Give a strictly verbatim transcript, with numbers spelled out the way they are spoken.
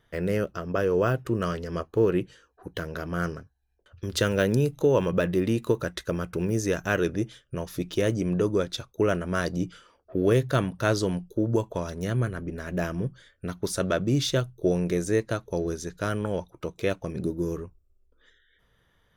eneo ambayo watu na wanyamapori hutangamana. Mchanganyiko wa mabadiliko katika matumizi ya ardhi na ufikiaji mdogo wa chakula na maji huweka mkazo mkubwa kwa wanyama na binadamu na kusababisha kuongezeka kwa uwezekano wa kutokea kwa migogoro.